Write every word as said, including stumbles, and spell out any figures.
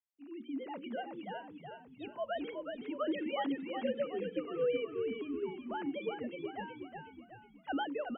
이 꼬마 직원을 위한 표정으로 완전히 다만